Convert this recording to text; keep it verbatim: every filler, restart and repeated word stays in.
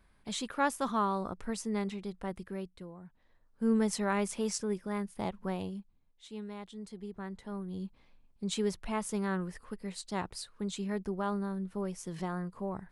As she crossed the hall, a person entered it by the great door, whom, as her eyes hastily glanced that way, she imagined to be Montoni, and she was passing on with quicker steps when she heard the well-known voice of Valancourt.